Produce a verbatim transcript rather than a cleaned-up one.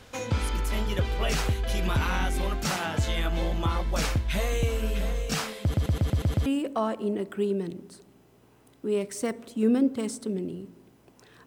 Continue to play, keep my eyes on the prize, yeah, I'm on my way. Hey. We are in agreement. We accept human testimony.